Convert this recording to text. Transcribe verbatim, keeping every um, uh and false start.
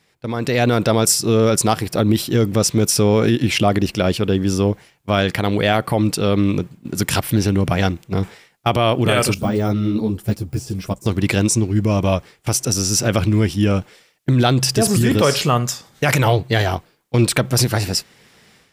Da meinte er ne, damals äh, als Nachricht an mich irgendwas mit so, ich schlage dich gleich oder irgendwie so, weil Kanamuer kommt, ähm, also Krapfen ist ja nur Bayern, ne? Aber, oder ja, halt so Bayern und vielleicht ein bisschen schwappt noch über die Grenzen rüber, aber fast, also es ist einfach nur hier im Land des ja, so Bieres. Süddeutschland. Ja, genau, ja, ja. Und ich glaube, was nicht, weiß ich was.